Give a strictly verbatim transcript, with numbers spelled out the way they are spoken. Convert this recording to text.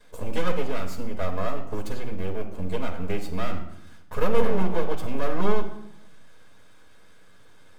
공개가 되지 않습니다만 구체적인 내용은 공개는 안 되지만 그럼에도 불구하고 정말로